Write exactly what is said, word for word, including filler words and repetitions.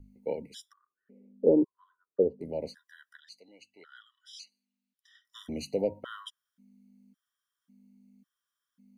kohdista on pohtivarasta myös työssä. Onnistavat